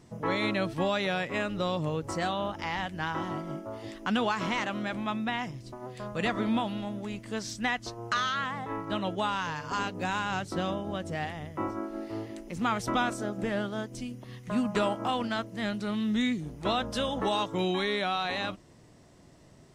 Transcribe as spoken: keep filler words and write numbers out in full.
Waiting for you in the hotel at night. I know I had him at my match, but every moment we could snatch, I don't know why I got so attached. It's my responsibility. You don't owe nothing to me but to walk away. I have